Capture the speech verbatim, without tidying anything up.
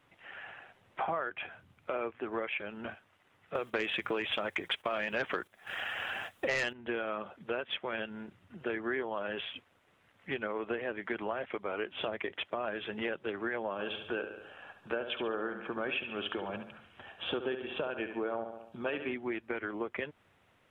part of the Russian, uh, basically, psychic spying effort. And uh, that's when they realized, you know, they had a good laugh about it, psychic spies, and yet they realized that that's where information was going. So they decided, well, maybe we'd better look in